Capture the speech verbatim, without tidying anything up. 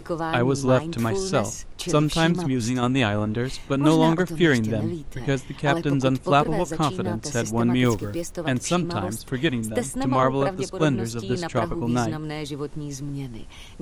I was left to myself, sometimes musing on the islanders, but no longer fearing them, because the captain's unflappable confidence had won me over, and sometimes forgetting them to marvel at the splendors of this tropical night.